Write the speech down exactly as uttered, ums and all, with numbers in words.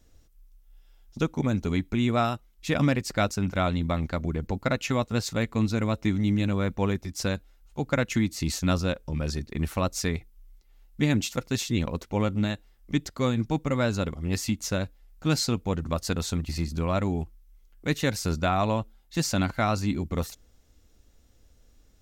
Z dokumentu vyplývá, že americká centrální banka bude pokračovat ve své konzervativní měnové politice v pokračující snaze omezit inflaci. Během čtvrtečního odpoledne Bitcoin poprvé za dva měsíce klesl pod dvacet osm tisíc dolarů. Večer se zdálo, že se nachází uprostřed